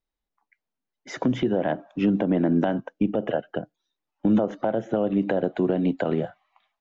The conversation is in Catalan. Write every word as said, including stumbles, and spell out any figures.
És considerat, juntament amb Dant i Petrarca, un dels pares de la literatura en italià.